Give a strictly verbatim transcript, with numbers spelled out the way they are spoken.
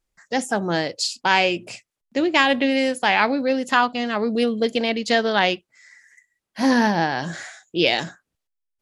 That's so much. Like, do we got to do this? Like, are we really talking? Are we really looking at each other? Like, yeah.